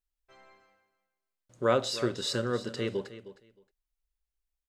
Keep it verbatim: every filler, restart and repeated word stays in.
Routes through the center of the table.